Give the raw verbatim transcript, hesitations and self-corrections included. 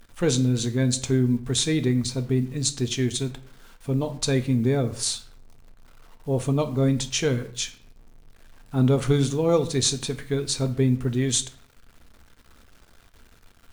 prisoners against whom proceedings had been instituted for not taking the oaths, or for not going to church, and of whose loyalty certificates had been produced